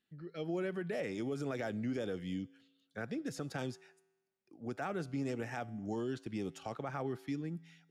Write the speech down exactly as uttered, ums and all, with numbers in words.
of whatever day. It wasn't like I knew that of you. And I think that sometimes without us being able to have words to be able to talk about how we're feeling,